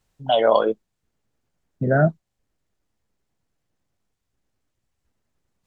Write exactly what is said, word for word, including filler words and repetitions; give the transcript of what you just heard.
Này rồi. Thì đó.